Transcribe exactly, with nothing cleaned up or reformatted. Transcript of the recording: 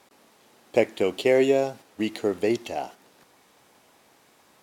Pectocaria recurvata.